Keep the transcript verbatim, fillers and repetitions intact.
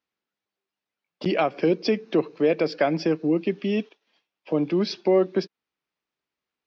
Die A vierzig durchquert das ganze Ruhrgebiet von Duisburg bis